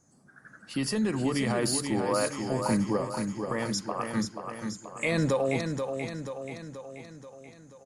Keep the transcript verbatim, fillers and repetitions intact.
He attended Woody High School at Oakenbrook, Ramsbottom, and the old and the old and the old and the old and the old